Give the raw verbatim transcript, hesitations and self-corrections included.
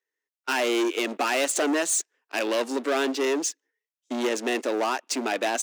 I am biased on this. I love LeBron James. He has meant a lot to my basketball.